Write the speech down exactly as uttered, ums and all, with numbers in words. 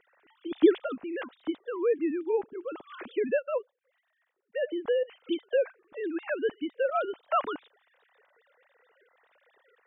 Here's something else sister already wrote you when I heard about. That is the sister, and we have the sister as a summons.